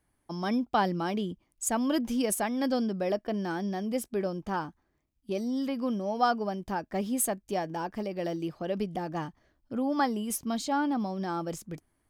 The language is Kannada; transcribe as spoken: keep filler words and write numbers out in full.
ಮಣ್ಣ್‌ಪಾಲ್ ಮಾಡಿ ಸಮೃದ್ಧಿಯ ಸಣ್ಣದೊಂದು ಬೆಳಕನ್ನ ನಂದಿಸ್ಬಿಡೋಂಥ, ಎಲ್ರಿಗೂ ನೋವಾಗುವಂಥ ಕಹಿ ಸತ್ಯ ದಾಖಲೆಗಳಲ್ಲಿ ಹೊರಬಿದ್ದಾಗ ರೂಮಲ್ಲಿ ಸ್ಮಶಾನ ಮೌನ ಆವರಿಸ್ಬಿಡ್ತು.